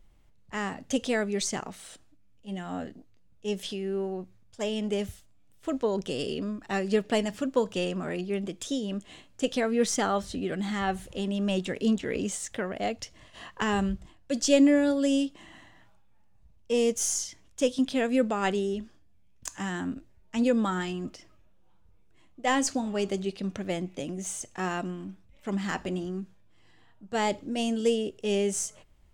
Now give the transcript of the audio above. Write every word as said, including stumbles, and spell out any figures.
uh, take care of yourself. You know, if you play in the f- football game, uh, you're playing a football game or you're in the team, take care of yourself so you don't have any major injuries, correct? Um, but generally, it's taking care of your body um, and your mind. That's one way that you can prevent things um, from happening. But mainly is